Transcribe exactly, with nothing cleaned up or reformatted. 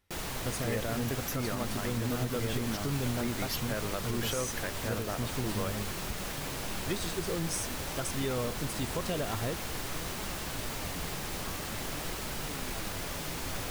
Wichtig ist uns, dass wir uns die Vorteile erhalten,